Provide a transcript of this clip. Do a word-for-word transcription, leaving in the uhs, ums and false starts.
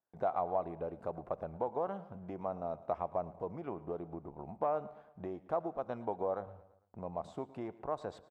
Kita awali dari Kabupaten Bogor, di mana tahapan pemilu dua ribu dua puluh empat di Kabupaten Bogor memasuki proses